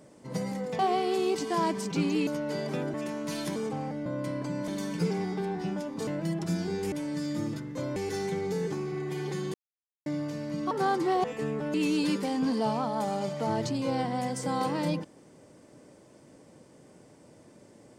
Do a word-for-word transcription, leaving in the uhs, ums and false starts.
Eight, that's D. I'm a deep in love, but yes, I